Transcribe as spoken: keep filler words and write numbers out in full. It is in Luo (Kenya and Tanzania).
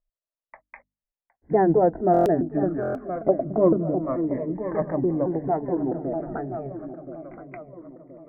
Yando atma tena okolo mama kaka bila kusaka mama